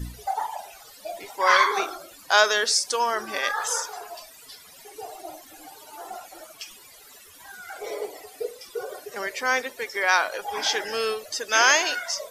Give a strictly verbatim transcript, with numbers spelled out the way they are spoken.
before the other storm hits. And we're trying to figure out if we should move tonight